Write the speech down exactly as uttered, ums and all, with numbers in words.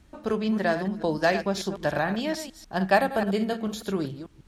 provindrà d'un pou d'aigües subterrànies encara pendent de construir.